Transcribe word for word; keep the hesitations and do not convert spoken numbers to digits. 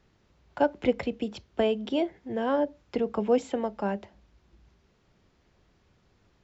как прикрепить пегги на трюковой самокат